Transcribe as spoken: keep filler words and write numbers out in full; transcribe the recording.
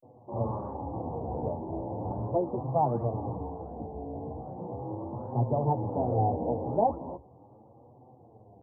Take this body down. I don't have to say that. That's